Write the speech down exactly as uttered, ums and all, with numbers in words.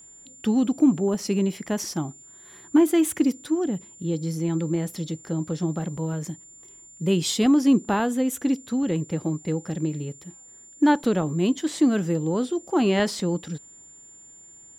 Tudo com boa significação. Mas a escritura, ia dizendo o mestre de campo João Barbosa. Deixemos em paz a escritura, interrompeu o carmelita. Naturalmente o senhor Veloso conhece outros.